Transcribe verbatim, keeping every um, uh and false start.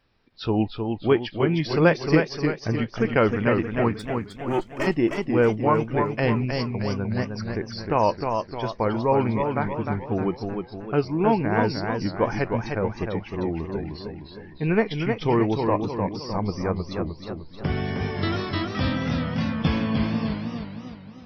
tool, tool, tool, which when you select it and you click over an edit point, will edit where one clip ends and where the next clip starts just by rolling it backwards and forwards, as long as you've got head and tail footage for all of these. In the next tutorial we'll start looking at some of the other tools.